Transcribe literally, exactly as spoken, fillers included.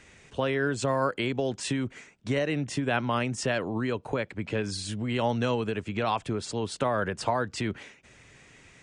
players are able to get into that mindset real quick, because we all know that if you get off to a slow start, it's hard to